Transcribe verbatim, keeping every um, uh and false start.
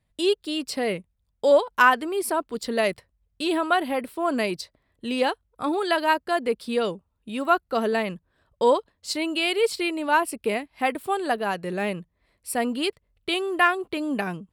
ई की छै? ओ आदमीसँ पुछलथि। ई हमर हेडफोन अछि, लिअ अहूँ लगा कऽ देखियौ, युवक कहलनि। ओ शृंगेरी श्रीनिवासकेँ हेडफोन लगा देलनि। सङ्गीत टिंग डांग टिंग डांग।